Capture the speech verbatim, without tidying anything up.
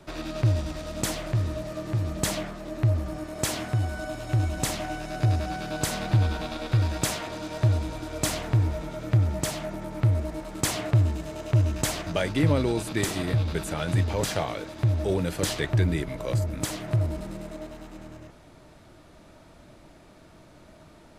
Bei gemalos punkt de bezahlen Sie pauschal, ohne versteckte Nebenkosten.